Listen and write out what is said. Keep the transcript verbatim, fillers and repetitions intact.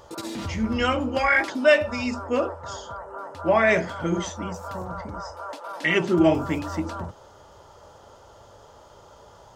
Do you know why I collect these books? Why I host these parties? Everyone thinks it's